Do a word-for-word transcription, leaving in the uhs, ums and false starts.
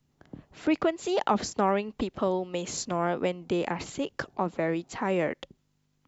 Frequency of snoring People may snore when they are sick or very tired.